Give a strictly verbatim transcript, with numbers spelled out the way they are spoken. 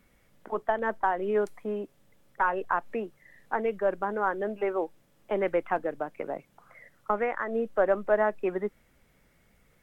પોતાના તાળીઓથી તાલ આપી અને ગરબાનો આનંદ લેવો એને બેઠા ગરબા કહેવાય. હવે આની પરંપરા કેવી રીતે